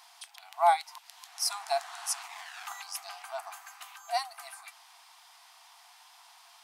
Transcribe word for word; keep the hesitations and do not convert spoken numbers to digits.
to the right, so that means it will increase the level. And if we